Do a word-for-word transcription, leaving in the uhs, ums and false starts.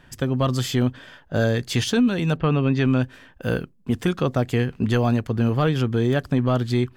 Z tego bardzo się cieszymy i na pewno będziemy nie tylko takie działania podejmowali, żeby jak najbardziej